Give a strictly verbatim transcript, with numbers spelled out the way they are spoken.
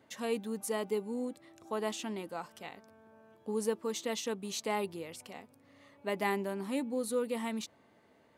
چای دود زده بود خودش را نگاه کرد. قوز پشتش را بیشتر گرد کرد و دندانهای بزرگ همیشه